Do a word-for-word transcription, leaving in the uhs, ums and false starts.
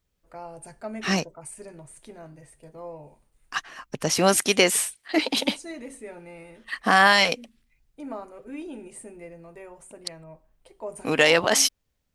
とか雑貨巡はい。りとかするの好きなんですけど、私も好きです。楽しいですよね。はい。今、あの、ウィーンに住んでるので、オーストリアの、結構雑貨屋さん、羨ましい。